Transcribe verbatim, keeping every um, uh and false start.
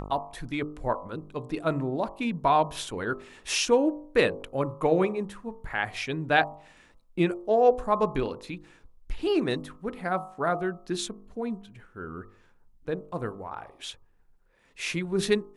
up to the apartment of the unlucky Bob Sawyer, so bent on going into a passion that, in all probability, payment would have rather disappointed her than otherwise. She was in